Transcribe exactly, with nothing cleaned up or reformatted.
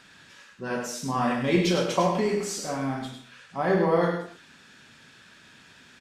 That's my major topics, and I work